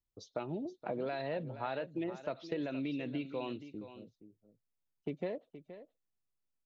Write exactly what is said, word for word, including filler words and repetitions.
पूछता हूँ। अगला है, भारत में सबसे लंबी नदी कौन सी है? ठीक है।